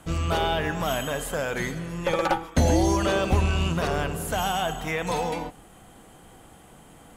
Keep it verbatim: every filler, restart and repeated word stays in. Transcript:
നാൾ മനസ്സറിഞ്ഞൊരു ഓണമുണ്ണാൻ സാധ്യമോ?